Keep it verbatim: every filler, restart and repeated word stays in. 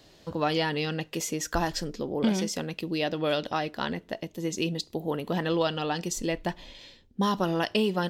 kuva jäänyt jonnekin siis kahdeksankymmentäluvulla, mm. siis jonnekin We Are The World-aikaan, että, että siis ihmiset puhuu niin kuin hänen luennollaankin silleen, että maapallolla ei vain